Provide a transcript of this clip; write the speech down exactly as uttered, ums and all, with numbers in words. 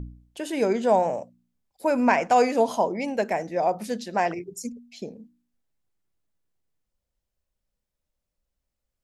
就是有一种会买到一种好运的感觉，而不是只买了一个纪念品。